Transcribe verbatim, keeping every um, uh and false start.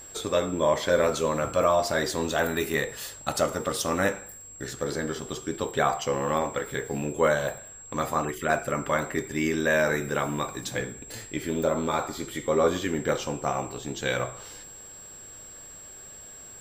D'angoscia, hai ragione, però sai, sono generi che a certe persone, per esempio sottoscritto, piacciono, no? Perché comunque a me fanno riflettere un po' anche i thriller, i, dramma- cioè, i film drammatici, psicologici mi piacciono tanto, sincero.